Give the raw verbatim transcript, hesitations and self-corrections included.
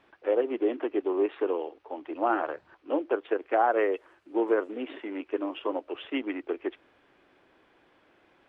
era evidente che dovessero continuare, non per cercare governissimi che non sono possibili, perché